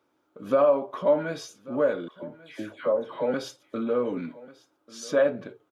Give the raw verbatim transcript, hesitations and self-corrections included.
Thou comest well, if thou comest alone, said